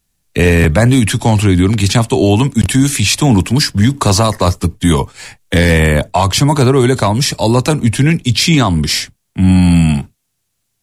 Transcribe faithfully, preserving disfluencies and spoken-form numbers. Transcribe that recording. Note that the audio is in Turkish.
Ee, ben de ütü kontrol ediyorum. Geçen hafta oğlum ütüyü fişte unutmuş. Büyük kaza atlattık diyor. Ee, akşama kadar öyle kalmış. Allah'tan ütünün içi yanmış. Hmm.